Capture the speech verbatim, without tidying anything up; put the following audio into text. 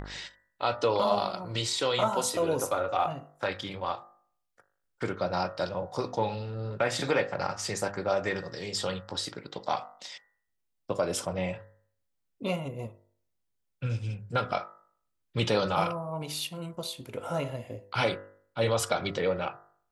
あとは、ミッションインポッシブルとかが最近は来るかなって、あの、こ今、来週ぐらいかな、新作が出るので、ミッションインポッシブルとか、とかですかね。ええ、ええ。うんうん。なんか、見たような、ああ、ミッションインポッシブル。はいはいはい。はい、ありますか見たような。